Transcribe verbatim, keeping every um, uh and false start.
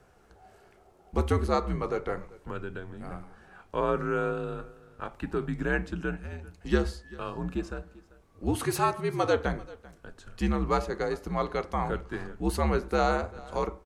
बच्चों के साथ भी मदर टंग मदर टंग में। और आपकी तो अभी ग्रैंड चिल्ड्रन है? यस। उनके साथ उसके साथ भी मदर टंग अच्छा चीनल भाषा का इस्तेमाल करता हूँ, वो समझता है और